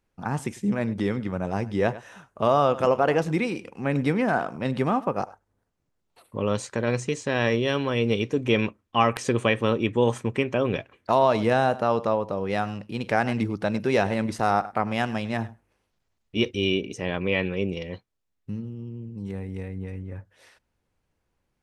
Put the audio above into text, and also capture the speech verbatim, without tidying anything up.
Asik sih main game, gimana lagi ya? Oh, kalau Kak Reka sendiri main gamenya, main game apa Kak? Kalau sekarang sih saya mainnya itu game Ark Survival Evolved. Mungkin tahu nggak? Oh iya, tahu tahu tahu. Yang ini kan yang di hutan itu ya, yang bisa ramean mainnya. Iya, iya, saya ramean mainnya. Hmm, iya iya iya iya.